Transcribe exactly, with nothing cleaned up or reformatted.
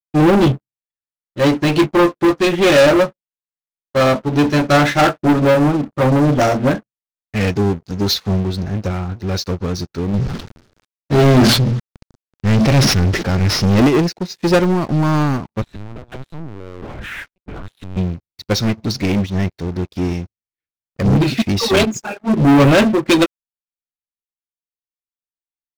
imune, e aí tem que pro, proteger ela para poder tentar achar a cura para a humanidade, né? É, do, dos fungos, né? Da The Last of Us e tudo. Isso. É interessante, cara, assim, eles, eles fizeram uma, uma... eu acho, assim, especialmente dos games, né, e tudo, que é muito difícil. Saiu boa, né, porque